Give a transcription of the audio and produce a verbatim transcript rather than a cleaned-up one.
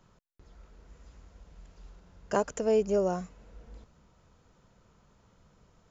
как твои дела